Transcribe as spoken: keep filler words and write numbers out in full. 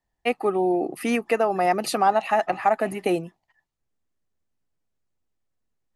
ياكل وفيه وكده وما يعملش معانا الح... الحركة دي تاني.